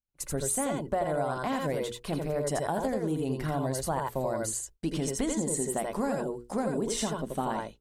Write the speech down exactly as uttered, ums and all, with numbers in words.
percent better on average compared to other leading commerce platforms, because businesses that grow, grow with Shopify.